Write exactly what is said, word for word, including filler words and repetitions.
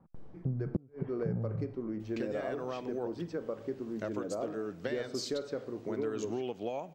depunerile parchetului general și de poziția parchetului general de Asociația Procurorilor